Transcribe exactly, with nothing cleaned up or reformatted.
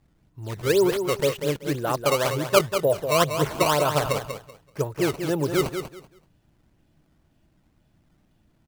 मुझे उस प्रोफेशनल की लापरवाही पर बहुत गुस्सा आ रहा है, क्योंकि उसने मुझे